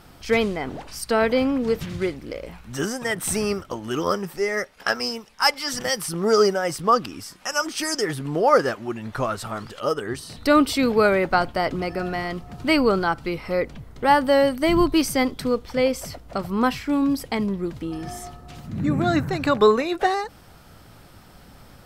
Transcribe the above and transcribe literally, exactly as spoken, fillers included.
Train them, starting with Ridley. Doesn't that seem a little unfair? I mean, I just met some really nice monkeys, and I'm sure there's more that wouldn't cause harm to others. Don't you worry about that, Mega Man. They will not be hurt. Rather, they will be sent to a place of mushrooms and rupees. You really think he'll believe that?